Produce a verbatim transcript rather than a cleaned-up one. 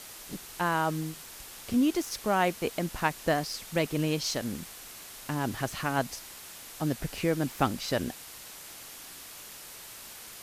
Um, can you describe the impact that regulation um, has had on the procurement function?